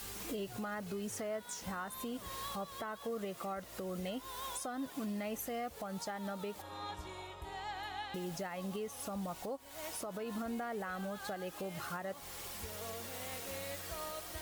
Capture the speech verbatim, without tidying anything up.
एक माह दुई सय छ्यासी हप्ता को रेकर्ड तोड़ने सन् उन्नाइस सय पन्चानब्बे ले जाएंगे सम्म को सबैभन्दा लामो चलेको भारत